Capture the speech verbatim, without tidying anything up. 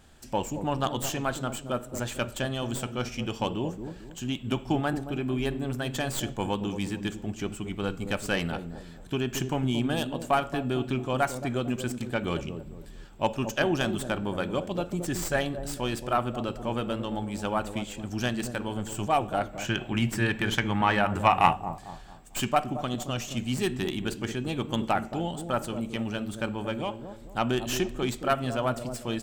sposób można otrzymać na przykład zaświadczenie o wysokości dochodów, czyli dokument, który był jednym z najczęstszych powodów wizyty w punkcie obsługi podatnika w Sejnach, który, przypomnijmy, otwarty był tylko raz w tygodniu przez kilka godzin. Oprócz e-Urzędu Skarbowego podatnicy z Sejn swoje sprawy podatkowe będą mogli załatwić w Urzędzie Skarbowym w Suwałkach przy ulicy pierwszego Maja dwa A. W przypadku konieczności wizyty i bezpośredniego kontaktu z pracownikiem Urzędu Skarbowego, aby szybko i sprawnie załatwić swoje